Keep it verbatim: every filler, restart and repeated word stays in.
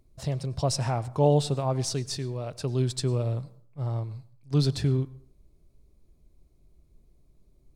Southampton plus a half goal. So obviously to uh, to lose to a um, lose a two